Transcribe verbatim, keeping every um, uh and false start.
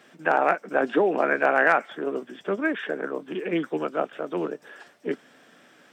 da, da giovane, da ragazzo, io l'ho visto crescere, l'ho visto come calciatore e